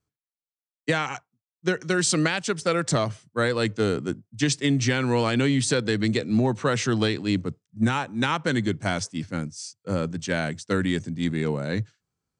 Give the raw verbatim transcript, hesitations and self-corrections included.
Yeah, there there's some matchups that are tough, right? Like the the just in general. I know you said they've been getting more pressure lately, but not not been a good pass defense. Uh, the Jags thirtieth in D V O A.